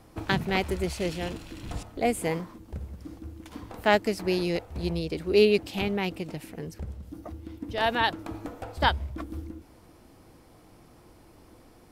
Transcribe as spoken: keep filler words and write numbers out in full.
I've made the decision. Listen, focus where you, you need it, where you can make a difference. Jomo, stop.